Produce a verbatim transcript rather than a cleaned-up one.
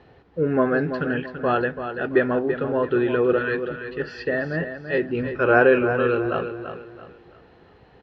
Un momento nel quale abbiamo avuto modo di lavorare tutti assieme e di imparare l'uno dall'altro.